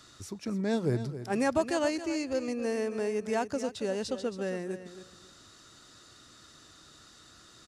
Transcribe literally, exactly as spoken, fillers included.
זה סוג של מרד. אני הבוקר ראיתי במין ידיעה כזאת שיש עכשיו...